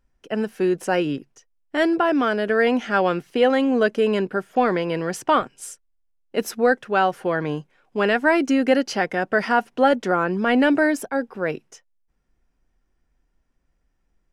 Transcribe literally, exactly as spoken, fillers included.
and the foods I eat, and by monitoring how I'm feeling, looking, and performing in response. It's worked well for me. Whenever I do get a checkup or have blood drawn, my numbers are great.